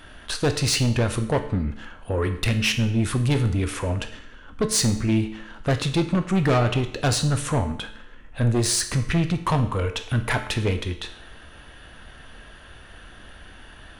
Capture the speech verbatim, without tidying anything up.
that he seemed to have forgotten or intentionally forgiven the affront, but simply that he did not regard it as an affront, and this completely conquered and captivated.